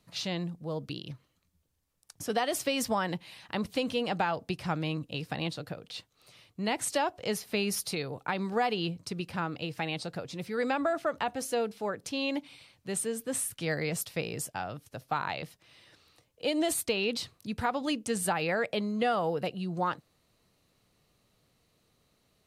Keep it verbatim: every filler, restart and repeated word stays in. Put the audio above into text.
action will be. So that is phase one. I'm thinking about becoming a financial coach. Next up is phase two. I'm ready to become a financial coach. And if you remember from episode fourteen, this is the scariest phase of the five. In this stage, you probably desire and know that you want